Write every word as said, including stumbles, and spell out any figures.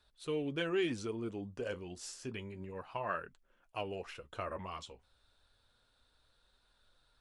So there is a little devil sitting in your heart, Alyosha Karamazov.